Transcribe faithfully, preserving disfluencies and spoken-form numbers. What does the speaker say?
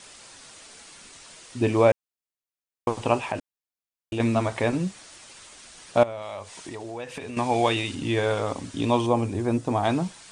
دلوقتي الفترة الحالية كلمنا مكان آه، ووافق إن هو ي- ي- ينظم الإيفنت معانا.